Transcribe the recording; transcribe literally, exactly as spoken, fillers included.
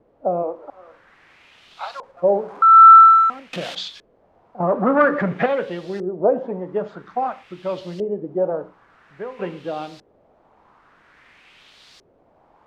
Uh, I don't know. Contest. Uh, we weren't competitive. We were racing against the clock because we needed to get our building done.